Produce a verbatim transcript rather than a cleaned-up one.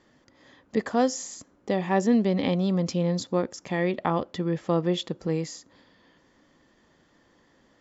because there hasn't been any maintenance works carried out to refurbish the place